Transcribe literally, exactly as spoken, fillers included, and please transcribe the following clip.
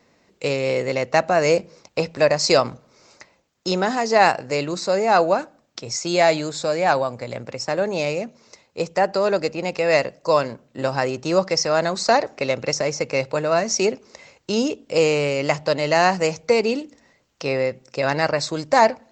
eh, de la etapa de exploración. Y más allá del uso de agua, que sí hay uso de agua, aunque la empresa lo niegue, está todo lo que tiene que ver con los aditivos que se van a usar, que la empresa dice que después lo va a decir, y eh, las toneladas de estéril que, que van a resultar